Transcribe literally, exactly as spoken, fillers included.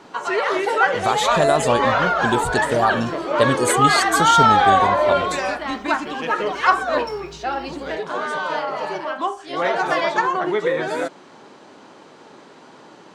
Waschkeller sollten gut belüftet werden, damit es nicht zur Schimmelbildung kommt.